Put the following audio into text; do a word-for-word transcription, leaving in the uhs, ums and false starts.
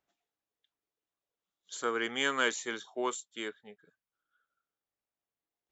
современная сельхозтехника